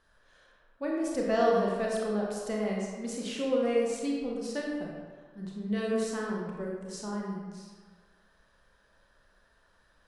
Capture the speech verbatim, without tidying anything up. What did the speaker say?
When Mister Bell had first gone upstairs, Missus Shaw lay asleep on the sofa, and no sound broke the silence.